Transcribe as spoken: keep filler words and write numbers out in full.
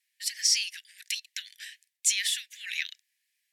这个是一个无底洞，结束不了。